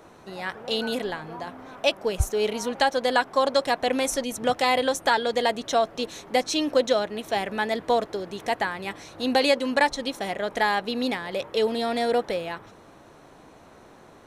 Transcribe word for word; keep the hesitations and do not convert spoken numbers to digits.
e in Irlanda. E questo è il risultato dell'accordo che ha permesso di sbloccare lo stallo della Diciotti, da cinque giorni ferma nel porto di Catania, in balia di un braccio di ferro tra Viminale e Unione Europea.